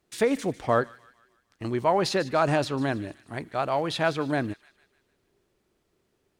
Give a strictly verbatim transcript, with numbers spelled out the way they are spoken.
faithful part, and we've always said God has a remnant, right? God always has a remnant.